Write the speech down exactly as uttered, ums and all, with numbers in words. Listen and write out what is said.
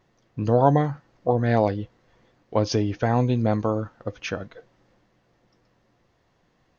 Norma O'Malley was a founding member of Chug.